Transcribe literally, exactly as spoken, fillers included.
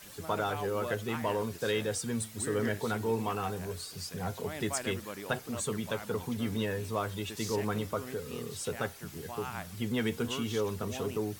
vypadá, že jo, a každý balon, který jde svým způsobem jako na golmana nebo nějak opticky, tak působí tak trochu divně, zvlášť když ty golmani pak se tak jako divně vytočí, že on tam šel tou